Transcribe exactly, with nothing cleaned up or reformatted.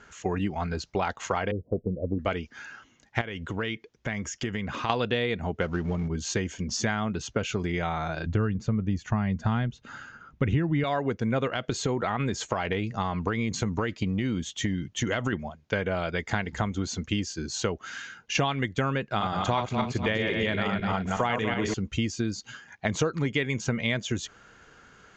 for you on this Black Friday. Hoping everybody had a great Thanksgiving holiday and hope everyone was safe and sound, especially uh, during some of these trying times. But here we are with another episode on this Friday, um, bringing some breaking news to to everyone that uh, that kind of comes with some pieces. So Sean McDermott uh, uh, talking uh, today again on, on Friday with some pieces and certainly getting some answers.